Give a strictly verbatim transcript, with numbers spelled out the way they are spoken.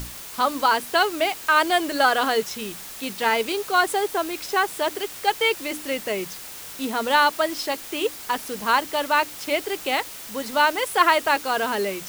हम वास्तव में आनंद लऽ रहल छी कि ड्राइविंग कौशल समीक्षा सत्र कतेक विस्तृत अछि। ई हमरा अपन शक्ति आ सुधार करबाक क्षेत्रकेँ बुझबामे सहायता कऽ रहल अछि।